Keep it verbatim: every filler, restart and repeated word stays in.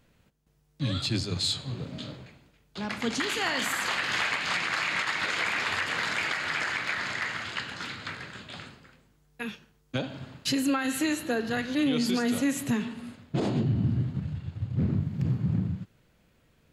In Jesus' holy name. Clap for Jesus. Yeah? She's my sister. Jacqueline Your is sister. my sister.